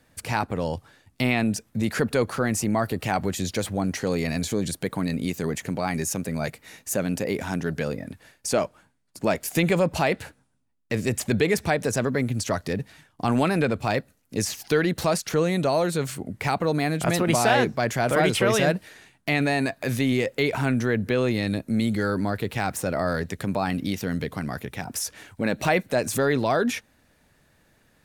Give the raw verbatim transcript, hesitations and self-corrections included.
capital and the cryptocurrency market cap, which is just one trillion, and it's really just Bitcoin and Ether, which combined is something like seven to eight hundred billion. So like think of a pipe. It's the biggest pipe that's ever been constructed. On one end of the pipe is thirty plus trillion dollars of capital management that's what he by, said. by TradFi. That's what he said. And then the eight hundred billion meager market caps that are the combined Ether and Bitcoin market caps. When a pipe that's very large